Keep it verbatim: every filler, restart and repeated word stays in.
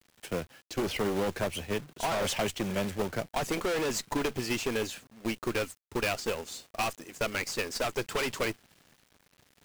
for two or three World Cups ahead as I, far as hosting the Men's World Cup? I think we're in as good a position as we could have put ourselves, after, if that makes sense. After twenty twenty,